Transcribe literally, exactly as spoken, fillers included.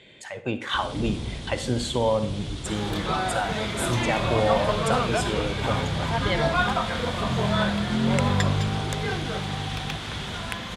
才会考虑，还是说你已经在新加坡找一些工作？